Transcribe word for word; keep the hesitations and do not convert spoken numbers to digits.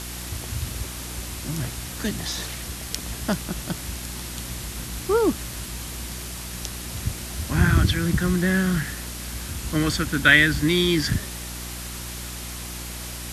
Oh my goodness. Woo! Wow, it's really coming down. Almost up to Diane's knees.